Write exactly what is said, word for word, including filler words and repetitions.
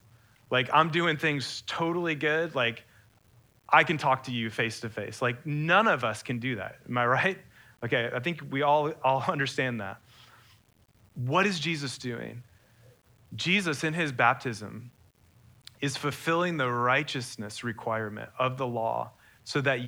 Like I'm doing things totally good. Like I can talk to you face to face. Like none of us can do that. Am I right? Okay, I think we all, all understand that. What is Jesus doing? Jesus in his baptism is fulfilling the righteousness requirement of the law so that